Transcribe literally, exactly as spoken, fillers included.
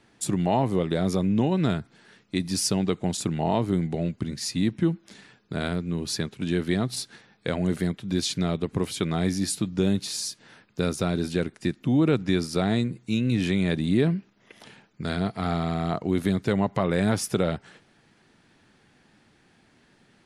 Construmóvel, aliás, a nona edição da Construmóvel, em Bom Princípio, né, no Centro de Eventos. É um evento destinado a profissionais e estudantes das áreas de arquitetura, design e engenharia. Né? A, o evento é uma palestra